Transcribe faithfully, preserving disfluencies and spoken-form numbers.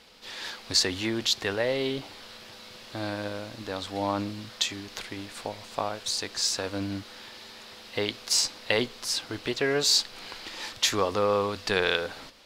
with a huge delay. Uh, there's one, two, three, four, five, six, seven, eight, eight repeaters to allow the